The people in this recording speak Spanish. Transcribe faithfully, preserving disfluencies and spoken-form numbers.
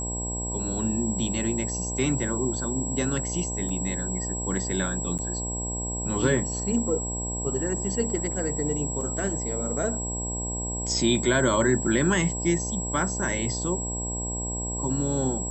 como un dinero inexistente, ¿no? O sea, un, ya no existe el dinero en ese, por ese lado entonces. No sé. Sí, pues, podría decirse que deja de tener importancia, ¿verdad? Sí, claro. Ahora el problema es que si pasa eso, ¿cómo,